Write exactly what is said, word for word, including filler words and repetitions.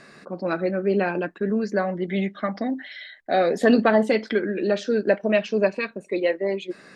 quand on a rénové la, la pelouse là en début du printemps, euh, ça nous paraissait être le, la chose, la première chose à faire parce qu'il y avait, je